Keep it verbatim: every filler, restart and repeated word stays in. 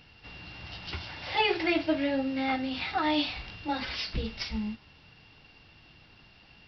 Please leave the room, Mammy. I must speak to him.